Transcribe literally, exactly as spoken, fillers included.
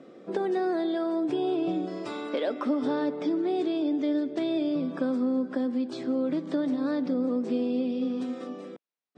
तो ना लोगे, रखो हाथ मेरे दिल पे, कहो कभी छोड़ तो ना दोगे।